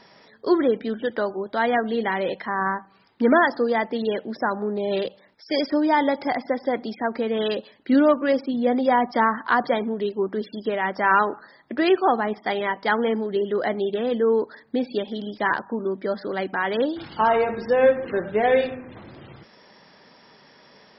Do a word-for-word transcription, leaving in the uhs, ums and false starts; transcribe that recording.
ဥပဒေပြုလွှတ်တော်ကိုတွားရောက်လေ့လာတဲ့အခါမြန်မာအစိုးရတည်ရဲ့ဦးဆောင်မှုနဲ့စစ်အစိုးရလက်ထက်အဆက်ဆက်တည်ဆောက်ခဲ့တဲ့ဗျူရိုကရေစီယန္တရားကြားအားပြိုင်မှုတွေကိုတွေ့ရှိခဲ့တာကြောင့်အတွေးခေါ်ပိုင်းဆိုင်ရာပြောင်းလဲမှုတွေလိုအပ်နေတယ်လို့ Miz Yanghee Lee ကအခုလိုပြောဆိုလိုက်ပါတယ်။ I observed the very